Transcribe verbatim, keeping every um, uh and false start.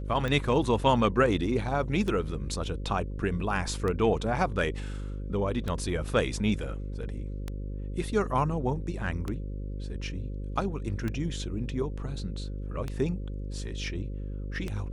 Farmer Nichols or Farmer Brady have neither of them such a tight, prim lass for a daughter, have they? Though I did not see her face, neither, said he. If your honour won't be angry, said she, I will introduce her into your presence, for I think, says she, she out